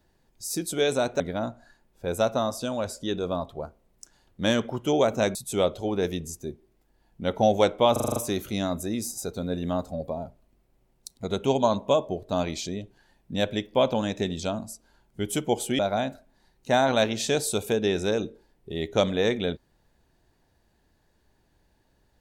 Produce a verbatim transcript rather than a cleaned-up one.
Si tu es à ta grand, fais attention à ce qui est devant toi. Mets un couteau à ta gauche si tu as trop d'avidité. Ne convoite pas ces friandises, c'est un aliment trompeur. Ne te tourmente pas pour t'enrichir, n'y applique pas ton intelligence. Veux-tu poursuivre paraître? Car la richesse se fait des ailes, et comme l'aigle, elle